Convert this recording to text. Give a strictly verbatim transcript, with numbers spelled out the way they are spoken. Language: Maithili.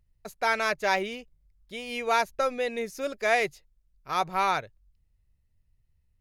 दस्ताना चाही? की ई वास्तवमे निःशुल्क अछि? आभार।